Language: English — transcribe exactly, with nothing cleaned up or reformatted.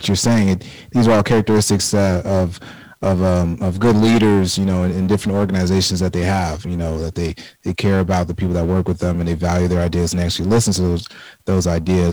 you're saying, it, these are all characteristics uh, of of um, of good leaders, you know, in, in different organizations that they have, you know, that they they care about the people that work with them and they value their ideas and actually listen to those those ideas.